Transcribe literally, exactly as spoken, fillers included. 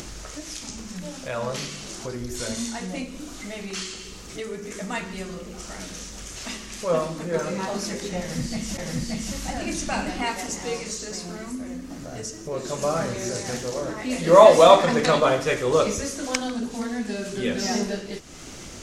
Ellen, what do you think? I think maybe it would be, it might be a little crowded. Well, yeah. I think it's about half as big as this room. Is it? Well, come by and take a look. You're all welcome to come by and take a look. Is this the one on the corner? The, the, yes. The, the,